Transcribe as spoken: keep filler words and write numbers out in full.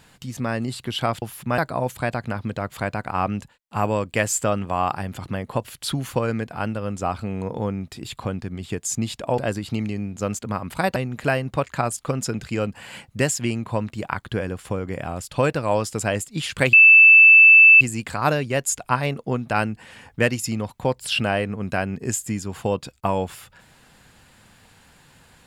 diesmal nicht geschafft. Auf Freitag auf, Freitagnachmittag, Freitagabend. Aber gestern war einfach mein Kopf zu voll mit anderen Sachen und ich konnte mich jetzt nicht auf, also ich nehme den sonst immer am Freitag einen kleinen Podcast konzentrieren. Deswegen kommt die aktuelle Folge erst heute raus. Das heißt, ich spreche sie gerade jetzt ein und dann werde ich sie noch kurz schneiden und dann ist sie sofort auf